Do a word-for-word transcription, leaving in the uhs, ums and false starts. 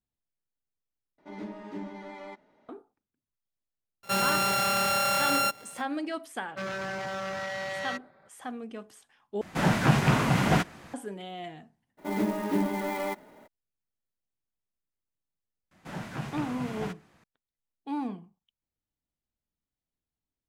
아, 삼, 삼겹살. 삼, 삼겹살. 오, ますね。うんうんうん。うん。